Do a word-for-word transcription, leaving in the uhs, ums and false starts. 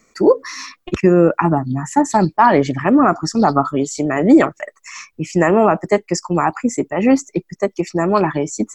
tout, et que ah bah moi ça ça me parle et j'ai vraiment l'impression d'avoir réussi ma vie en fait. Et finalement bah, peut-être que ce qu'on m'a appris c'est pas juste, et peut-être que finalement la réussite